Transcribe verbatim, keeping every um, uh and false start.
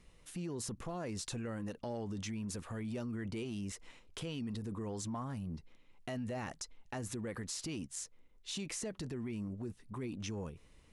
feels surprised to learn that all the dreams of her younger days came into the girl's mind, and that, as the record states, she accepted the ring with great joy.